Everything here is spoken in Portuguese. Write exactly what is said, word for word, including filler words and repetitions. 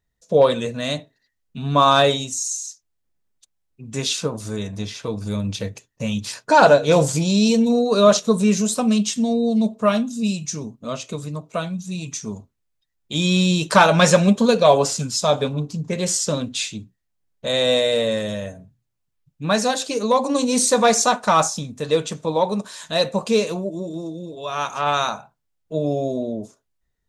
spoiler, né? Mas deixa eu ver, deixa eu ver onde é que tem. Cara, eu vi no, eu acho que eu vi justamente no, no Prime Video. Eu acho que eu vi no Prime Video. E, cara, mas é muito legal, assim, sabe? É muito interessante. É... Mas eu acho que logo no início você vai sacar, assim, entendeu? Tipo, logo. no- É, porque o, o, o, a, a- o,